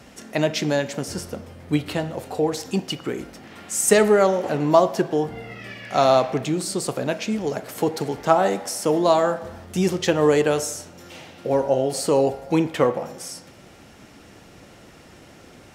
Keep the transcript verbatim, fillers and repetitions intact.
energy management system. We can, of course, integrate several and multiple uh, producers of energy, like photovoltaics, solar, diesel generators, or also wind turbines.